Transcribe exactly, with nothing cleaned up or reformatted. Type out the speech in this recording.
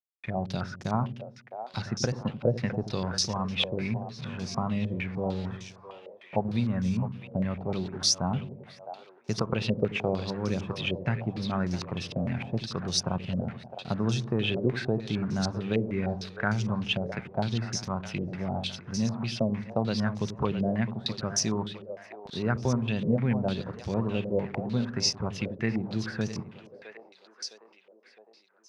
Ďalšia otázka. Asi presne, presne tieto slová myšli, že Pán Ježiš bol obvinený a neotvoril ústa. Je to presne to, čo hovoria všetci, že takí by mali byť kresťania, všetko dostratené. A dôležité je, že Duch Svätý nás vedie v každom čase, v každej situácii zvlášť. Dnes by som chcel dať nejakú odpoveď na nejakú situáciu. Ja poviem, že nebudem dať odpoveď, lebo keď budem v tej situácii, vtedy Duch Svätý